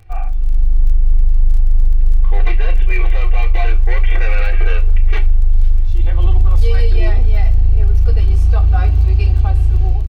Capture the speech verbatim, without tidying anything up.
Copy that. We will start out by board seven I said. Did she have a little bit of slack? Yeah, yeah, yeah, yeah. It was good that you stopped though, because we're getting close to the wall.